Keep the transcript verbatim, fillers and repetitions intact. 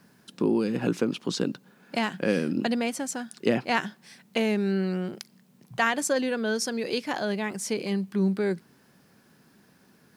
på øh, halvfems procent. Ja, øhm, og det Meta så? Ja. ja. Øhm, dig, der sidder og lytter med, som jo ikke har adgang til en Bloomberg